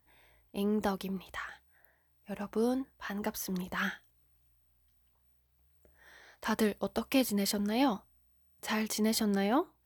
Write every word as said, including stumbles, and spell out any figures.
앵덕입니다. 여러분 반갑습니다. 다들 어떻게 지내셨나요? 잘 지내셨나요?